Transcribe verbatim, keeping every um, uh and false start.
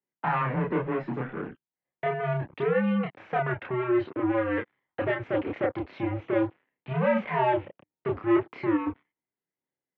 uh, what their voices are heard. And then during summer tours or events like Accepted Tuesday, do you guys have the group to